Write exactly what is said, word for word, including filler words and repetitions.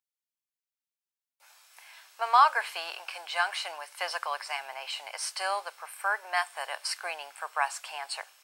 Mammography in conjunction with physical examination is still the preferred method of screening for breast cancer.